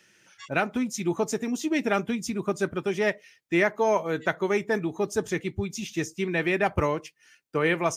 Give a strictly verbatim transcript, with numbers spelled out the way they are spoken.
Rantující důchodce, ty musí být rantující důchodce, protože ty jako takovej ten důchodce překypující štěstím, nevěda proč, to je vlastně